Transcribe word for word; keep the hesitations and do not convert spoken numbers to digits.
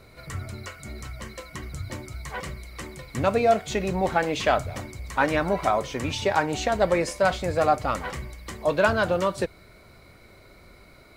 Nowy Jork, czyli mucha nie siada. Ania mucha oczywiście, a nie siada, bo jest strasznie zalatana. Od rana do nocy